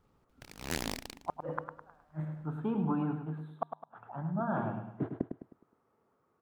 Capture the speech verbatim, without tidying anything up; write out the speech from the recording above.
The sea breeze is soft and mild.